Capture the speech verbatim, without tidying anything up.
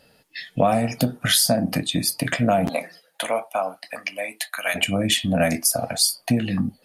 While the percentage is declining, dropout and late graduation rates are still